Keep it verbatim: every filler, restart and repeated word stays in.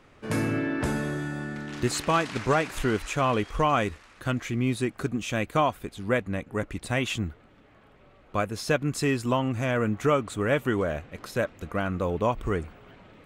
Despite the breakthrough of Charley Pride, country music couldn't shake off its redneck reputation. By the seventies, long hair and drugs were everywhere except the Grand Ole Opry.